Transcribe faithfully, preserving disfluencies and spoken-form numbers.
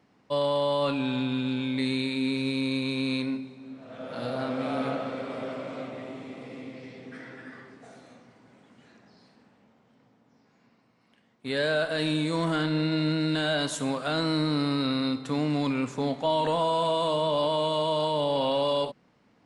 ضالين آمين. يا أيها الناس أنتم الفقراء